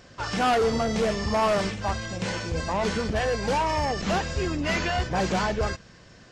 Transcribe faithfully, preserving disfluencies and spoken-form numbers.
No, you must be a moron fucking idiot. I'm comparing more. Fuck you, nigga. My God, you